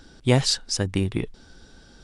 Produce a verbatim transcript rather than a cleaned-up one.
"Yes," said the Idiot.